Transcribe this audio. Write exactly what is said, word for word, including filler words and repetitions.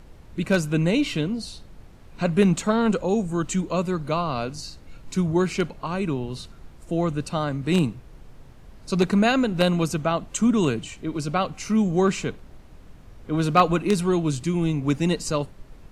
because the nations had been turned over to other gods to worship idols for the time being. So the commandment then was about tutelage. It was about true worship. It was about what Israel was doing within itself